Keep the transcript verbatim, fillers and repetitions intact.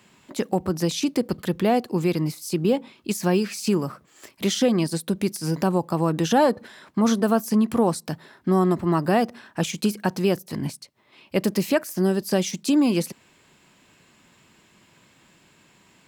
Опыт защиты подкрепляет уверенность в себе и своих силах. Решение заступиться за того, кого обижают, может даваться непросто, но оно помогает ощутить ответственность. Этот эффект становится ощутимее, если